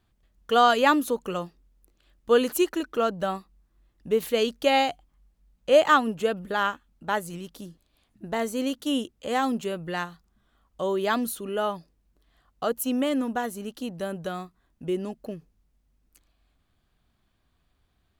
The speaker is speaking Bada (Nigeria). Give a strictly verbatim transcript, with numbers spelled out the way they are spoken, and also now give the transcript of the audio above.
Klɔ yam so klɔ politik klɔ dɔ́ befrɛ yi kɛ́ é awujɛ bla baziliki, baziliki é awujɛ bla ɔ̀ yam so lɔ ɔtɛ imɛ́nu baziliki dɔ́ dɔ́ benu kû.